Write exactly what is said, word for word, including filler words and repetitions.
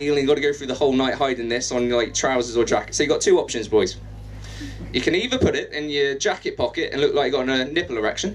You've got to go through the whole night hiding this on like trousers or jacket. So you've got two options, boys. You can either put it in your jacket pocket and look like you've got a nipple erection,